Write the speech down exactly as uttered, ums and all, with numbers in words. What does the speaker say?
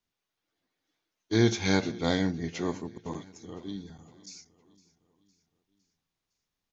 It had a diameter of about thirty yards.